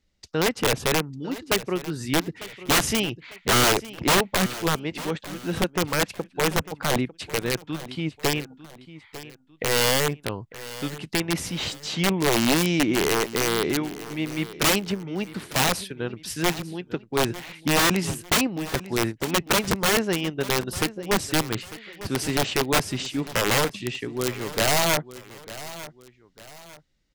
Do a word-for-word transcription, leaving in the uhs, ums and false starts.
A série é muito bem produzida e assim, é, eu particularmente gosto muito dessa temática pós-apocalíptica, né? Tudo que tem, é, então, tudo que tem nesse estilo aí, é, é, eu me, me prende muito fácil, né? Não precisa de muita coisa e eles têm muita coisa, então me prende mais ainda, né? Não sei com você, mas se você já chegou a assistir o Fallout, já chegou a jogar.